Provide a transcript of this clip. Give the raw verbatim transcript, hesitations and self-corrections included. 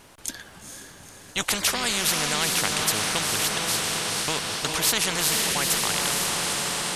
You can try using an eye tracker to accomplish this, but the precision isn't quite high enough.